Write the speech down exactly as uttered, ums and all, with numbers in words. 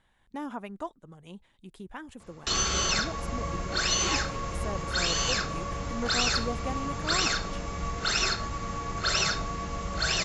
Now, having got the money, you keep out of the way, and what's more, you can appreciate the service they have given you in regard to your getting the garage.